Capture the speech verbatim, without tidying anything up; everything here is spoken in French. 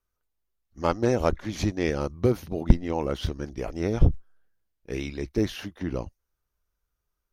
Ma mère a cuisiné un bœuf bourguignon la semaine dernière et il était succulent.